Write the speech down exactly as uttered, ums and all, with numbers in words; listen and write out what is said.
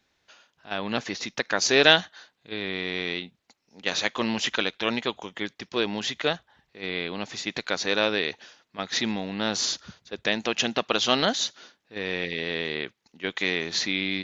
a una fiestita casera, eh, ya sea con música electrónica o cualquier tipo de música, eh, una fiestita casera de máximo unas setenta ochenta personas. eh, yo que sí